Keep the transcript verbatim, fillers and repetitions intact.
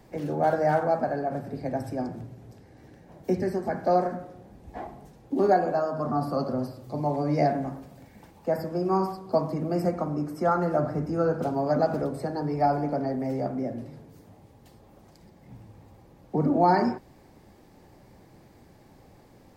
en lugar de agua para la refrigeración. Este es un factor muy valorado por nosotros como gobierno, que asumimos con firmeza y convicción el objetivo de promover la producción amigable con el medio ambiente. Uruguay